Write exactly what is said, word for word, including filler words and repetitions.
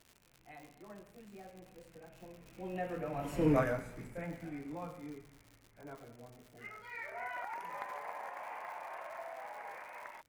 And your enthusiasm for this production will never go unseen by us. We thank you, we love you, and have a wonderful day.